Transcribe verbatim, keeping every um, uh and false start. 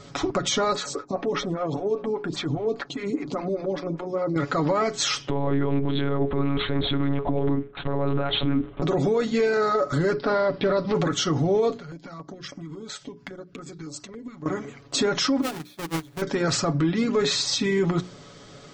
падчас апошняга году, пяцігодкі, і таму можна было меркаваць, што ён будзе ў пэўным сэнсе выніковым, справаздачным. Другое, гэта перадвыбарчы год, гэта апошні выступ перад прэзідэнцкімі выбарамі. Ці адчуваліся гэтыя асаблівасці